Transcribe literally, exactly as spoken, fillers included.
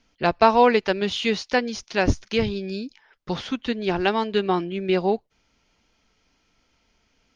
La parole est à Monsieur Stanislas Guerini, pour soutenir l'amendement numéro